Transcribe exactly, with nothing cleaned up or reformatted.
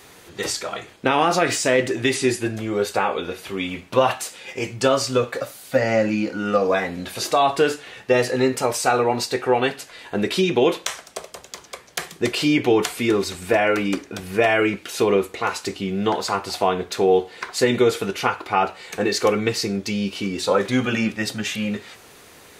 this guy. Now, as I said, this is the newest out of the three, but it does look fairly low end. For starters, there's an Intel Celeron sticker on it, and the keyboard, the keyboard feels very, very sort of plasticky, not satisfying at all. Same goes for the trackpad, and it's got a missing D key, so I do believe this machine